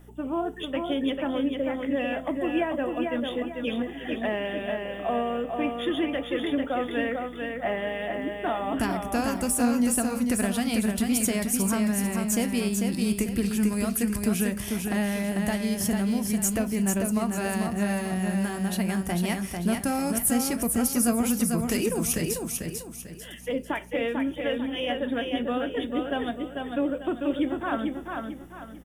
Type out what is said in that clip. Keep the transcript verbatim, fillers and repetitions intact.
To było też takie niesamowite, jak opowiadał o tym wszystkim, e, o swoich przeżyciach pielgrzymkowych. E, no. Tak, to, to są niesamowite wrażenia i rzeczywiście jak słuchamy Ciebie i, i tych pielgrzymujących, którzy e, dali się namówić Tobie na rozmowę e, na naszej antenie, no to chce się po prostu założyć buty i ruszyć. Tak, myślę, że ja też właśnie, bo też gdzieś tam posłuchiwałam.